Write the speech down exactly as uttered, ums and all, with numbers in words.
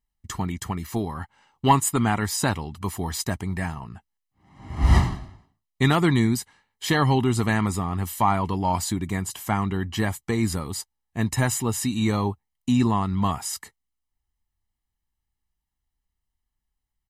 twenty twenty-four, wants the matter settled before stepping down. In other news, shareholders of Amazon have filed a lawsuit against founder Jeff Bezos and Tesla C E O Elon Musk.